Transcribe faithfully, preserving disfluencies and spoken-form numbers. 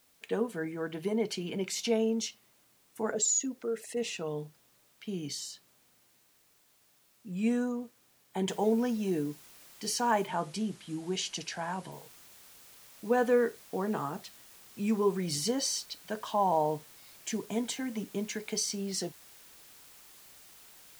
over your divinity in exchange for a superficial peace. You, and only you, decide how deep you wish to travel. Whether or not you will resist the call to enter the intricacies of